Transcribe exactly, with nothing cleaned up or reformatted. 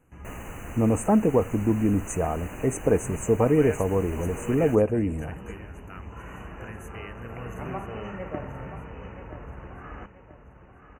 Nonostante qualche dubbio iniziale, ha espresso il suo parere favorevole sulla guerra in Iraq.